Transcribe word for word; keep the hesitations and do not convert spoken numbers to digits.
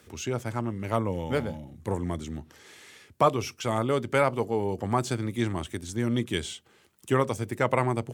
απουσία θα είχαμε μεγάλο Βέβαια. προβληματισμό. Πάντως, ξαναλέω ότι πέρα από το κομμάτι της εθνικής μας και τις δύο νίκες και όλα τα θετικά πράγματα που